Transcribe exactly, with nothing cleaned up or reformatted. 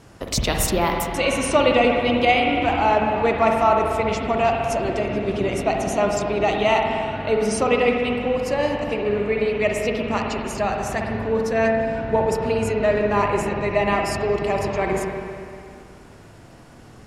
Just yet. It's a solid opening game, but um, we're by far the finished product, and I don't think we can expect ourselves to be that yet. It was a solid opening quarter. I think we were really we had a sticky patch at the start of the second quarter. What was pleasing though in that is that they then outscored Celtic Dragons